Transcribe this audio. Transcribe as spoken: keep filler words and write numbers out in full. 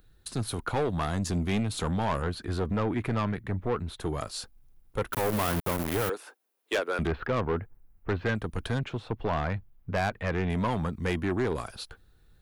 The existence of coal mines in Venus or Mars is of no economic importance to us, but coal mines on the Earth, yet undiscovered, present a potential supply that at any moment may be realized.